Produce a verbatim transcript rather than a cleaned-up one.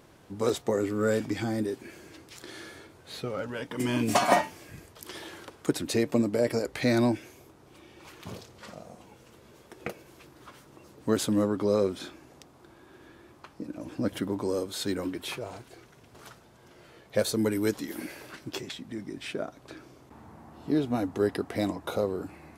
bus bar is right behind it. So I recommend put some tape on the back of that panel. Uh, wear some rubber gloves, you know, electrical gloves, so you don't get shocked. Have somebody with you in case you do get shocked. Here's my breaker panel cover.